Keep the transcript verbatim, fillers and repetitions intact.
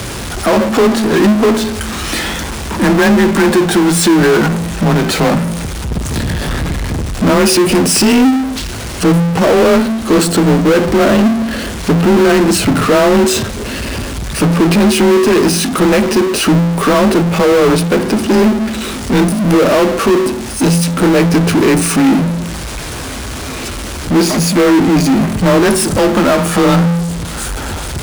output, uh, input, and then we print it to the serial monitor. Now as you can see, the power goes to the red line, the blue line is the ground, the potentiometer is connected to ground and power respectively, and the output is connected to A three. This is very easy. Now let's open up the